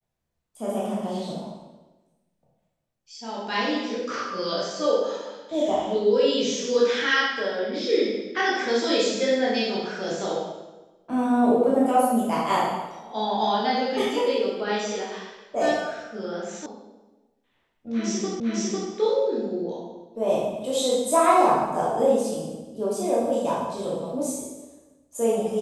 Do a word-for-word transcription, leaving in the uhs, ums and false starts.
猜猜看它是什么？小白一直咳嗽，对的，所以说他的日他的咳嗽也是真的那种咳嗽。嗯，我不能告诉你答案。哦哦，那就跟这个有关系了。他对，咳嗽，它是个嗯它是个动物。对，就是家养的类型，有些人会养这种东西，所以你可以